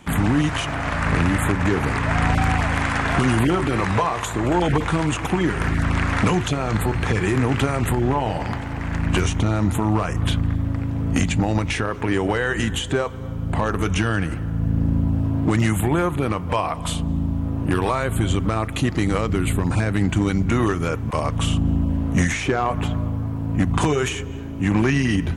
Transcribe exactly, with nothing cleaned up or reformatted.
You've reached and you've forgiven. When you've lived in a box, the world becomes clear. No time for petty, no time for wrong, just time for right. Each moment sharply aware, each step part of a journey. When you've lived in a box, your life is about keeping others from having to endure that box. You shout, you push, you lead,